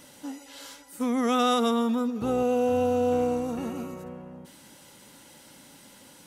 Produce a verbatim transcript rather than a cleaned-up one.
from above.